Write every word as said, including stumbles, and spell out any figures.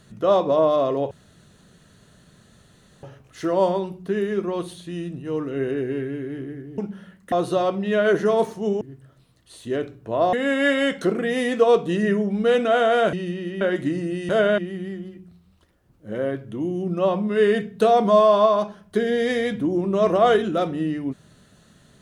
davalo chanter rossignolé. Casa mia jo fu, siet pa e crido di un meneghi, ed una metà ma te d'una rai la mia.